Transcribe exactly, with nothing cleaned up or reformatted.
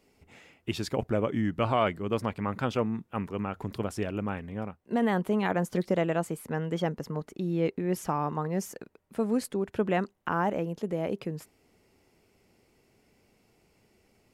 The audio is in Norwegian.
ikke skal oppleve ubehag, og da snakker man kanskje om andre mer kontroversielle meninger. Da. Men en ting er den strukturelle rasismen det kjempes mot i U S A, Magnus. For hvor stort problem er egentlig det i kunst?